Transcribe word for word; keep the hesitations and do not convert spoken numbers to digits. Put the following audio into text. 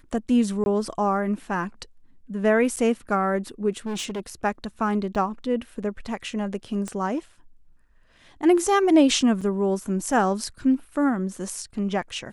that these rules are, in fact, the very safeguards which we should expect to find adopted for the protection of the king's life? An examination of the rules themselves confirms this conjecture.